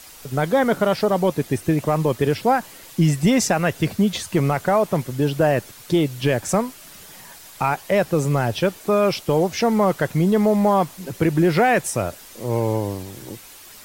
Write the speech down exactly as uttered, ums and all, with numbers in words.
Ногами хорошо работает, из тэквондо перешла. И здесь она техническим нокаутом побеждает Кейт Джексон. А это значит, что, в общем, как минимум приближается